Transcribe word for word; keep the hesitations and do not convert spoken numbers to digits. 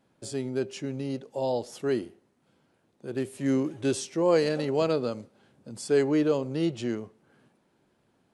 that you need all three. That if you destroy any one of them and say, we don't need you,